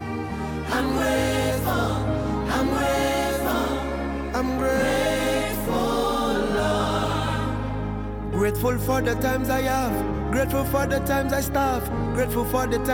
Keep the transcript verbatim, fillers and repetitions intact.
I'm grateful, I'm grateful, I'm grateful, Lord. Grateful for the times I have, grateful for the times I starve, grateful for the times